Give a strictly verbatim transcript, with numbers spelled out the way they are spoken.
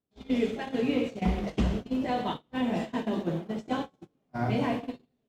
是三个月前曾经在网站上看到过您的消息，没太